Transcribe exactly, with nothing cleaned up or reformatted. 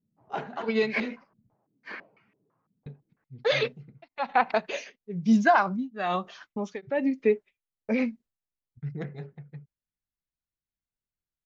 Oui, il y a une bizarre, bizarre, on serait pas douté.